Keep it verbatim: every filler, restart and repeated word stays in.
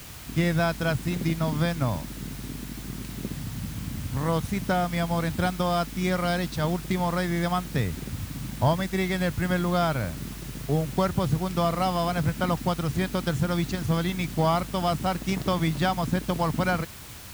Queda Trascindi noveno. Rosita, mi amor, entrando a tierra derecha. Último Rey de Diamante. Omitrig en el primer lugar. Un cuerpo, segundo Arraba. Van a enfrentar los cuatrocientos. Tercero Vincenzo Bellini. Cuarto Bazar. Quinto Villamo. Sexto por fuera